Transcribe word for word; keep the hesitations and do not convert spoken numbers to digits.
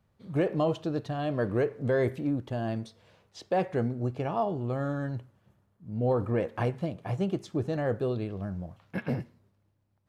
grit most of the time or grit very few times. Spectrum, we could all learn more grit, I think. I think it's within our ability to learn more.